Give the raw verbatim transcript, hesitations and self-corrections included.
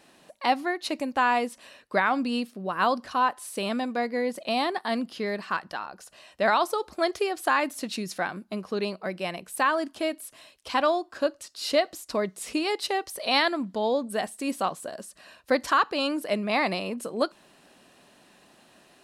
ever chicken thighs, ground beef, wild-caught salmon burgers, and uncured hot dogs. There are also plenty of sides to choose from, including organic salad kits, kettle-cooked chips, tortilla chips, and bold, zesty salsas. For toppings and marinades, look